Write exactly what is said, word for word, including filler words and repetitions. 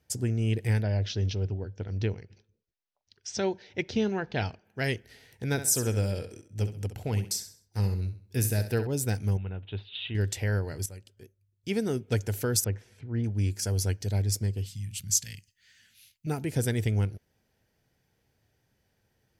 need, and I actually enjoy the work that I'm doing. So it can work out, right? And that's sort of the the, the point, um, is that there was that moment of just sheer terror where I was like, even though like the first like three weeks, I was like, did I just make a huge mistake? Not because anything went